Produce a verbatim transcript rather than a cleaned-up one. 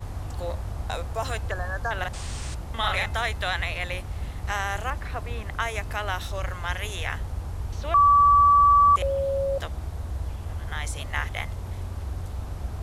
kun pahoittelen tällä maalien taitoani, eli ää, Rakhavin Ajakala Hormaria. Suora naisiin nähden.